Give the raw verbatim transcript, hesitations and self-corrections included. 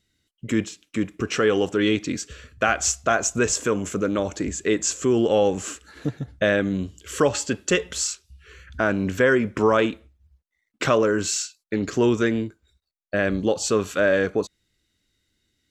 good good portrayal of the eighties. That's that's this film for the noughties. It's full of um, frosted tips and very bright colors in clothing. Um, lots of uh, what's